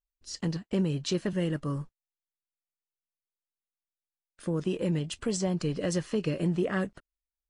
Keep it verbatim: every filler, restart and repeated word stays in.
and image if available. For the image presented as a figure in the output,